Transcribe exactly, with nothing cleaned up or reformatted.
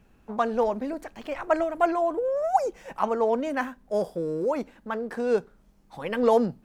อัมบาโลนไม่รู้จักได้ไงอัมบาโลนอัมบาโลนอุ้ยอัมบาโลนเนี่ยนะโอ้โหมันคือหอยนางรม